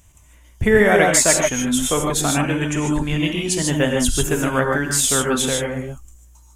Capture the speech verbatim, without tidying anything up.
Periodic sections focus on individual communities and events within the records service area.